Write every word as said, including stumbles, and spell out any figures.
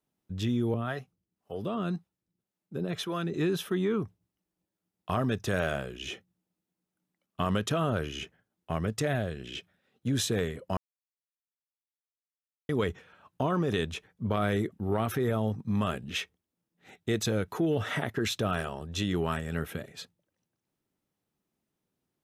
G U I, hold on. The next one is for you. Armitage. Armitage. Armitage. You say Ar Anyway, Armitage by Raphael Mudge. It's a cool hacker-style G U I interface.